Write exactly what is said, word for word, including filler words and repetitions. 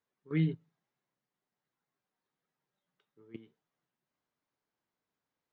Oui, oui.